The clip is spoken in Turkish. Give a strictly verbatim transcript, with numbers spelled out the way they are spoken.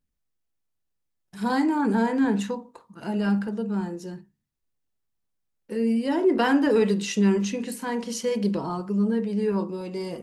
Aynen aynen çok alakalı bence. Ee, Yani ben de öyle düşünüyorum. Çünkü sanki şey gibi algılanabiliyor böyle